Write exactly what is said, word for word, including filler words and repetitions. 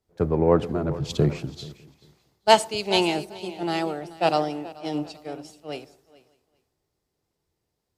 to the Lord's manifestations. Last evening, as Keith and I were settling in to go to sleep,